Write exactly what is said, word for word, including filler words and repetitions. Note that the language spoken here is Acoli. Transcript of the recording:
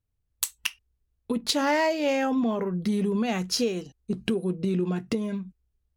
Ucaya aye omoto odilo me acel i tuk odilo matin.